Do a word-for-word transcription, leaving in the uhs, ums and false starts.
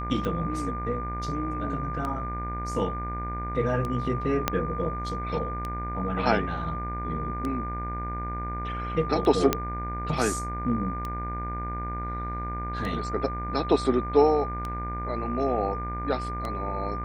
いいと思うんですけどね。ちょっとなかなか、そう、手軽に行けてっていうことはちょっとあまりないなっていう。はいうん、だとする、はい。うんはい、ですかだ, だとすると、あのもうやすあの